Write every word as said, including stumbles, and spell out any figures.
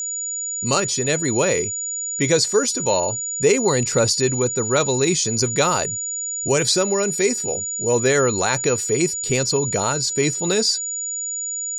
Much in every way, because first of all, they were entrusted with the revelations of God. What if some were unfaithful? Will their lack of faith cancel God's faithfulness?